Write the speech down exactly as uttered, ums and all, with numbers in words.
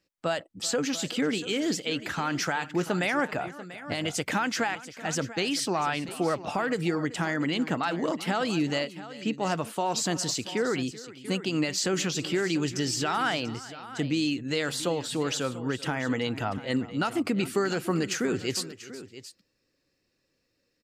But Social Security is a contract with America, and it's a contract as a baseline for a part of your retirement income. I will tell you that people have a false sense of security, thinking that Social Security was designed to be their sole source of retirement income, and nothing could be further from the truth. It's